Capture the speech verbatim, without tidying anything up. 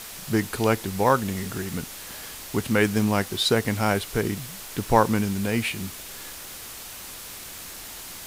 big collective bargaining agreement, which made them like the second highest paid department in the nation.